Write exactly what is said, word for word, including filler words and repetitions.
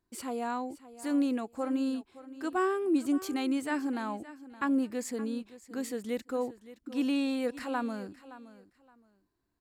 सायाव जोंनि नखरनि गोबां मिजिंथिनायनि जाहोनाव आंनि गोसोनि गोसोज्लिरखौ गिलिर खालामो।